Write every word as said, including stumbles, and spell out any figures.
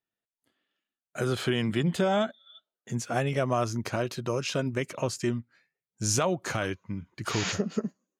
Also für den Winter ins einigermaßen kalte Deutschland, weg aus dem saukalten Dakota.